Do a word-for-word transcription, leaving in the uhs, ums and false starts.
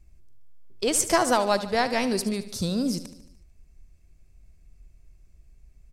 Esse casal lá de B H, em dois mil e quinze...